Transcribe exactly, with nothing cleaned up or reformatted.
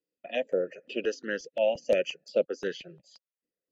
effort to dismiss all such suppositions.